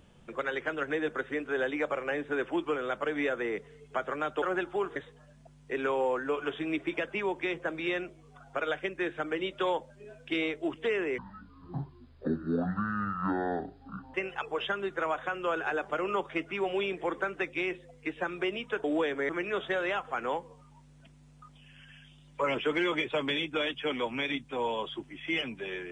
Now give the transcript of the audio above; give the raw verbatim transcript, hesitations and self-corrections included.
Con Alejandro Schneider, presidente de la Liga Paranaense de Fútbol, en la previa de Patronato del Fútbol, es eh, lo, lo, lo significativo que es también para la gente de San Benito que ustedes estén apoyando y trabajando a la, a la, para un objetivo muy importante, que es que San Benito U M, San Benito sea de A F A, ¿no? Bueno, yo creo que San Benito ha hecho los méritos suficientes